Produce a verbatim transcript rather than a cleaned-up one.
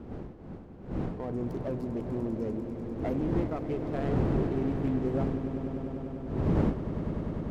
और जिनकी L G देखने मिल जाएगी। एलिवे काफ़ी अच्छा है, एरी फील देगा।